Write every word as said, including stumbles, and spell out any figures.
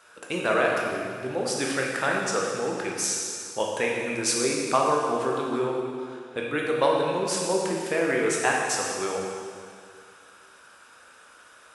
Indirectly, the most different kinds of motives, while taken in this way, power over the will, and bring about the most multifarious acts of will.